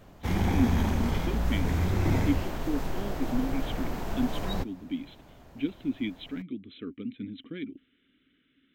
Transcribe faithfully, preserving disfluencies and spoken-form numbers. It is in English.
He put forth all his mighty strength and strangled the beast, just as he had strangled the serpents in his cradle.